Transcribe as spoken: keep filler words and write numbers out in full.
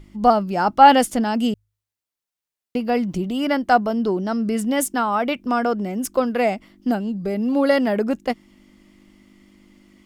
ಒಬ್ಬ ವ್ಯಾಪಾರಸ್ಥನಾಗಿ ಅಧಿಕಾರಿಗಳ್ ದಿಢೀರಂತ ಬಂದು ನಮ್ ಬಿಸ್ನೆಸ್‌ನ ಆಡಿಟ್ ಮಾಡೋದ್ ನೆನ್ಸ್‌ಕೊಂಡ್ರೆ ನಂಗ್ ಬೆನ್ಮೂಳೆ ನಡುಗುತ್ತೆ.